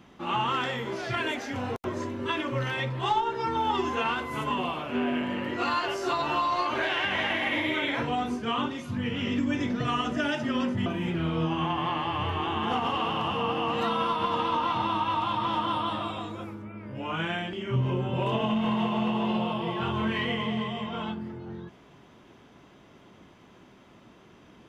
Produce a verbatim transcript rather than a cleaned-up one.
I shall excuse and break all the rules. That's amore. That's amore. When you once down the street with the clouds at your feet. When you walk the other way back.